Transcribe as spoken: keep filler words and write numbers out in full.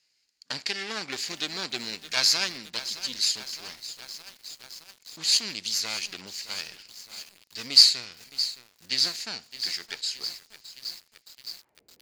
En quelle langue le fondement de mon Dasein bâtit-il son toit? Où sont les visages de mon frère, de mes sœurs, des enfants que je perçois?